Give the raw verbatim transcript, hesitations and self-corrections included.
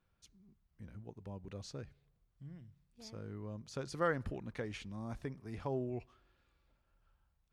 you know, what the Bible does say. Mm. Yeah. So, um, so it's a very important occasion, and I think the whole